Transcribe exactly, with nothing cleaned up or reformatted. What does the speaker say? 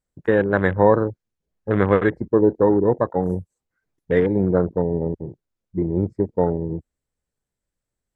que es la mejor, el mejor equipo de toda Europa con Bellingham, con Vinicius, con